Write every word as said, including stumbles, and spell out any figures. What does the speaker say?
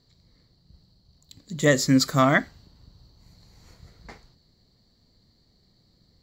The Jetsons car.